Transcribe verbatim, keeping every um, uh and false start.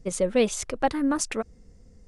is a risk, but I must